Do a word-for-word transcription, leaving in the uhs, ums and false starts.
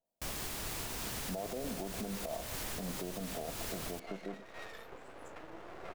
Modern Woodman Park in Devonport is located